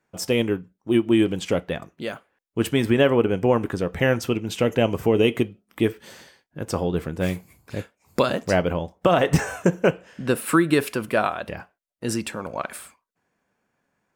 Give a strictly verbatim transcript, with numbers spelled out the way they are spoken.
standard, we, we would have been struck down. Yeah. Which means we never would have been born because our parents would have been struck down before they could give. That's a whole different thing. Okay. But. Rabbit hole. But. the free gift of God yeah. is eternal life.